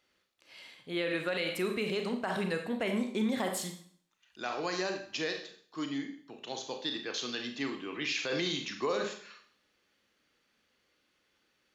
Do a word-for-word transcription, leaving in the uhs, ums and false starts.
Et euh, le vol a été opéré donc par une compagnie émiratie. La Royal Jet, connue pour transporter des personnalités ou de riches familles du Golfe,